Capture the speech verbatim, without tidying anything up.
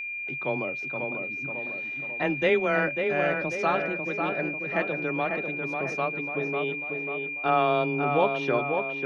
e-commerce, e-commerce, e-commerce, and they were they were uh, consulting with me, and the head of their marketing was consulting with me on workshop.